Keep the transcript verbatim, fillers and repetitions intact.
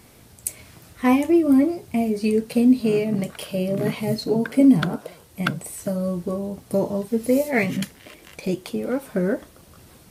Hi everyone, as you can hear, Michaela has woken up, and so we'll go over there and take care of her.